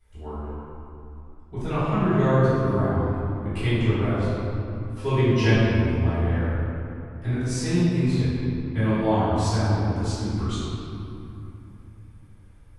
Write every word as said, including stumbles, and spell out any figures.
Within a hundred yards of the ground, we came to rest, floating gently in the light air, and at the same instant an alarm sounded at the sleepers.